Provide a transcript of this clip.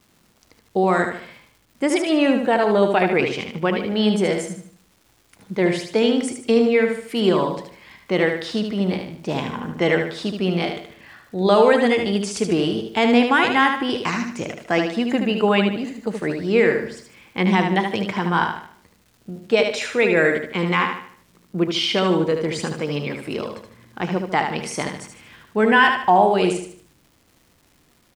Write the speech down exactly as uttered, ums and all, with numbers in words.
Or doesn't mean you've got a low vibration. What it means is there's things in your field that are keeping it down, that are keeping it lower than it needs to be, and they might not be active. Like you could be going, you could go for years and have nothing come up, get triggered, and that would show that there's something in your field. I hope that makes sense. We're not always